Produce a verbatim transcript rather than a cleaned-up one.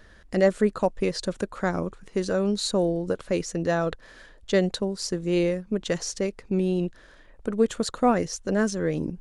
and every copyist of the crowd with his own soul that face endowed, gentle, severe, majestic, mean, but which was Christ the Nazarene,